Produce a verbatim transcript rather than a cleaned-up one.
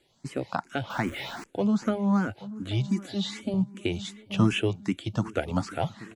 でしょうか。あ、はい。近藤さんは自律神経失調症って聞いたことありますか？